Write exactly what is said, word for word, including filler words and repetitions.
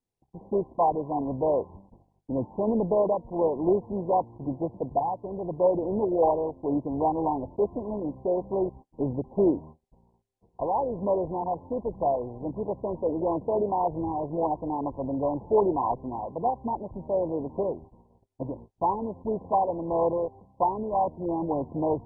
the sweet spot is on your boat. You know, trimming the boat up to where it loosens up to be just the back end of the boat in the water where you can run along efficiently and safely is the key. A lot of these motors now have superchargers, and people think that you're going thirty miles an hour is more economical than going forty miles an hour, but that's not necessarily the case. Okay, find the sweet spot on the motor, find the R P M where it's most